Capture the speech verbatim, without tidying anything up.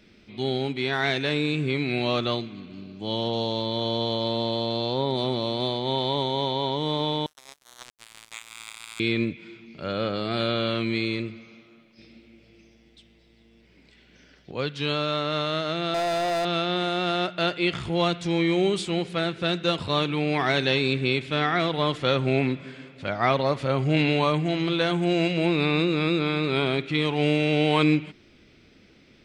المغضوب عليهم ولا الضالين آمين. وجاء إخوة يوسف فدخلوا عليه فعرفهم فعرفهم وهم له منكرون.